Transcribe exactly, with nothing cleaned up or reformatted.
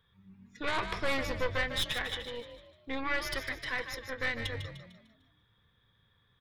Throughout plays of revenge tragedy, numerous different types of revenge are depicted.